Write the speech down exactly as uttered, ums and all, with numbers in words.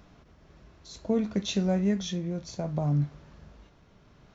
сколько человек живет сабан